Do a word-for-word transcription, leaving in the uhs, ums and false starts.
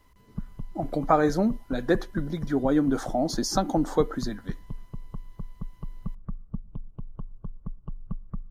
En comparaison, la dette publique du Royaume de France est cinquante fois plus élevée.